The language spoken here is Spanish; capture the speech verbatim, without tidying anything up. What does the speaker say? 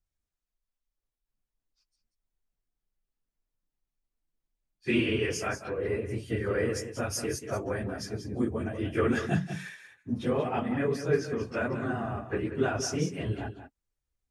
Sí, exacto. eh, dije yo, esta sí está buena, sí es muy buena. Y yo, la- yo, a mí me gusta disfrutar una película así en la